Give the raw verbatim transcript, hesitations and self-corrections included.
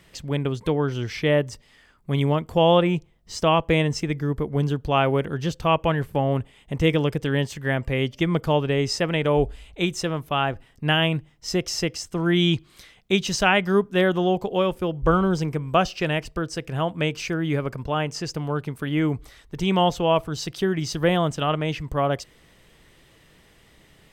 windows, doors, or sheds. When you want quality, stop in and see the group at Windsor Plywood, or just hop on your phone and take a look at their Instagram page. Give them a call today, seven eight zero, eight seven five, nine six six three. H S I Group, they're the local oil field burners and combustion experts that can help make sure you have a compliant system working for you. The team also offers security, surveillance, and automation products.